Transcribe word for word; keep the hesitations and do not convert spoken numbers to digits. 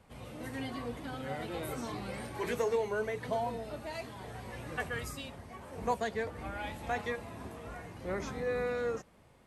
We're gonna do a cone and make it smaller. We'll do the Little Mermaid cone. Okay. Can I carry a seat? No, thank you. All right. Thank you. There she is.